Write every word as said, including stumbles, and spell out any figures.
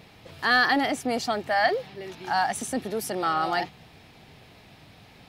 أنا اسمي شانتال، أسيستنت برودوسر مع مايك